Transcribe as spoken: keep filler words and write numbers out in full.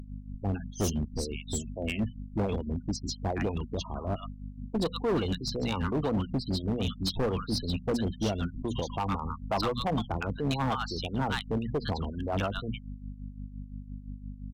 当然是你的钱，那我们自己该用的就好了。这个贵人是这样，如果你自己没有急迫的事情，真的需要你出手帮忙，找个空打个电话，写个赖，跟这种人聊聊天。